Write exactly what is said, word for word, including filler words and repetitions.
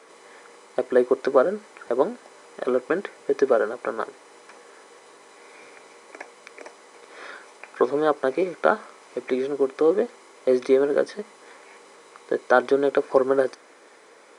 Apply করতে পারেন এবং অ্যালটমেন্ট পেতে পারেন আপনার নামে। প্রথমে আপনাকে একটা অ্যাপ্লিকেশন করতে হবে এসডিএম এর কাছে। তো তার জন্য একটা ফরম্যাট আছে,